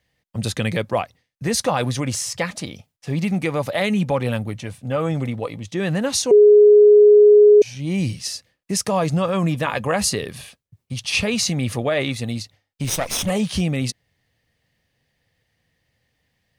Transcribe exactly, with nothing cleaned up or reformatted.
I'm just going to go, right, this guy was really scatty. So he didn't give off any body language of knowing really what he was doing. Then I saw, jeez, this guy's not only that aggressive, he's chasing me for waves and he's he's like snaking him and he's